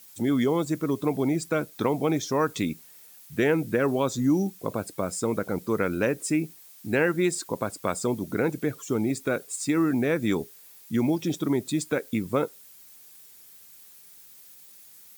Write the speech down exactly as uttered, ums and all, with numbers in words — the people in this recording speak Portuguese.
dois mil e onze pelo trombonista Trombone Shorty, Then There Was You, com a participação da cantora Letzi, Nervous, com a participação do grande percussionista Cyril Neville e o multi-instrumentista Ivan